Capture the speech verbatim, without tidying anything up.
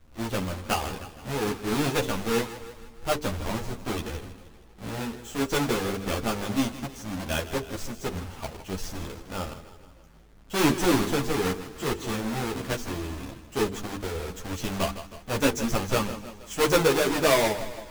影响蛮大的。因为我我一直在想说，他讲的好像是对的。因为说真的，我的表达能力一直以来都不是这么好，就是了。那所以这也算是我做节目一开始做出的初心吧。那在职场上，说真的，要遇到